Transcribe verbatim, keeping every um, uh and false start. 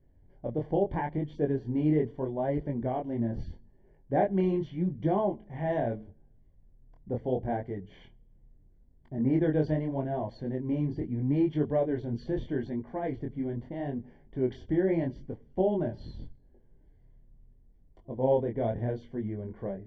of the full package that is needed for life and godliness, that means you don't have the full package. And neither does anyone else. And it means that you need your brothers and sisters in Christ if you intend to experience the fullness of all that God has for you in Christ.